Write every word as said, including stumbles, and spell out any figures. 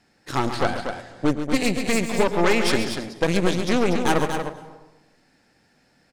contract with big, big corporations that he was doing out of a